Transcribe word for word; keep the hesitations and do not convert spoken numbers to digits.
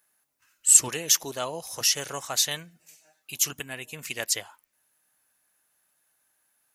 Zure esku dago Jose Rojasen itzulpenarekin fidatzea.